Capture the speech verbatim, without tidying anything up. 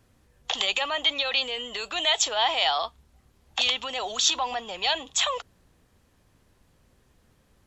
내가 만든 요리는 누구나 좋아해요. 일 분에 오십억만 내면 천...